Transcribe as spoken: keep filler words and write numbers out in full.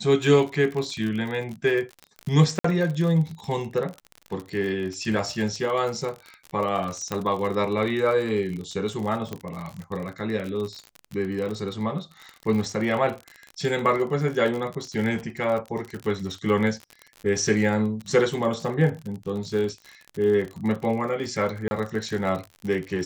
Pienso yo que posiblemente no estaría yo en contra, porque si la ciencia avanza para salvaguardar la vida de los seres humanos o para mejorar la calidad de, los, de vida de los seres humanos, pues no estaría mal. Sin embargo, pues ya hay una cuestión ética porque pues los clones eh, serían seres humanos también. Entonces eh, me pongo a analizar y a reflexionar de que